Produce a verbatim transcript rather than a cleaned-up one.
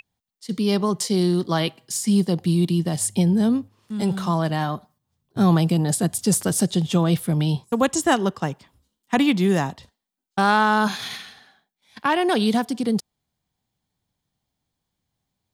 to be able to like see the beauty that's in them mm-hmm. and call it out. Oh my goodness. That's just that's such a joy for me. So what does that look like? How do you do that? Uh, I don't know. You'd have to get into